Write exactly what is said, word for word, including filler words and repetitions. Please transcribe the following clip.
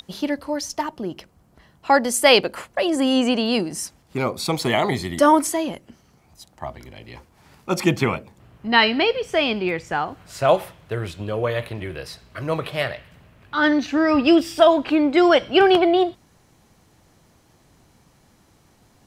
Heater core stop leak. Hard to say, but crazy easy to use. You know, some say I'm easy to use. Don't say it. It's probably a good idea. Let's get to it. Now you may be saying to yourself, Self, there's no way I can do this. I'm no mechanic. Untrue, you so can do it. You don't even need